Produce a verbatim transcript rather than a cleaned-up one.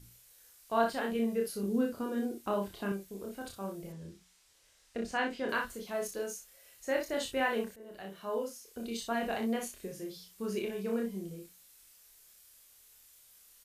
Orte, an denen wir zur Ruhe kommen, auftanken und Vertrauen lernen. Im Psalm vierundachtzig heißt es: Selbst der Sperling findet ein Haus und die Schwalbe ein Nest für sich, wo sie ihre Jungen hinlegt.